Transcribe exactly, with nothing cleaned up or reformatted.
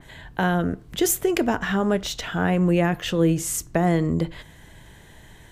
Um, just think about how much time we actually spend